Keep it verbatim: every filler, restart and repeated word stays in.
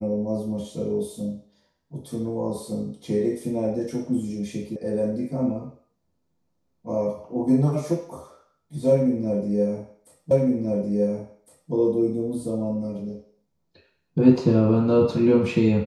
İnanılmaz maçlar olsun. Bu turnuva olsun. Çeyrek finalde çok üzücü bir şekilde elendik ama bak, o günler çok güzel günlerdi ya. Güzel günlerdi ya. Futbola doyduğumuz zamanlardı. Evet ya ben de hatırlıyorum şeyi.